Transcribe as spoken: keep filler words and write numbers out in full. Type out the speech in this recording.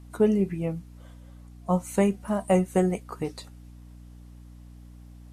equilibrium of vapor over liquid.